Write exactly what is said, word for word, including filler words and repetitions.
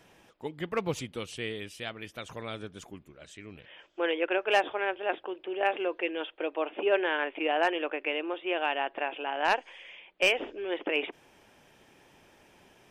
¿Con qué propósito se, se abren estas jornadas de Esculturas, Irune? Bueno, yo creo que las jornadas de las culturas lo que nos proporciona al ciudadano y lo que queremos llegar a trasladar es nuestra historia.